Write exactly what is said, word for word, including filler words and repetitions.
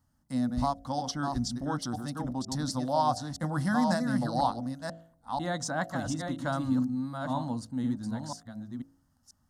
and pop culture and sports are thinking about Tiz the Law, and we're hearing that name a lot. Yeah, exactly. He's become almost maybe the next